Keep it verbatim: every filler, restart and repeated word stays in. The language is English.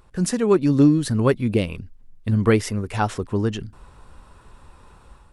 Consider what you lose and what you gain in embracing the Catholic religion.